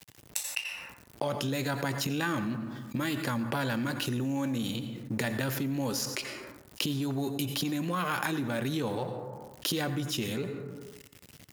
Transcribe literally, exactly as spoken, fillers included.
Ot lega pa cilam ma i Kampala ma kilwongo ni Gaddafi Mosque kiyubo i kine mwaka alip aryo ki abicel